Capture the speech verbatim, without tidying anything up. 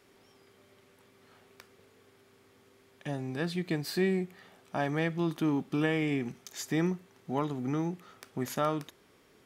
And as you can see, I'm able to play Steam World of Gnu without